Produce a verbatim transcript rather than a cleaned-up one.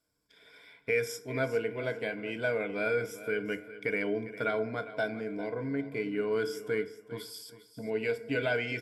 Es una Es una película que a mí, película que la a mí, la verdad, verdad, este, me este, me creó un creó un trauma tan trauma tan enorme enorme que que yo, yo, este, este, pues, pues, como yo, yo como la yo vi